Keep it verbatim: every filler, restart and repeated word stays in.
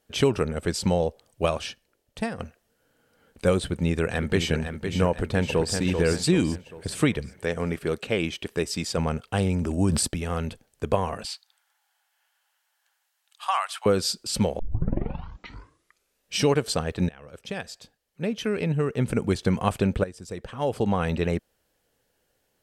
children of a small Welsh town. Those with neither ambition, ambition nor potential, potential see their zoo as freedom. They only feel caged if they see someone eyeing the woods beyond the bars. Hart was small, short of sight and narrow of chest. Nature, in her infinite wisdom, often places a powerful mind in a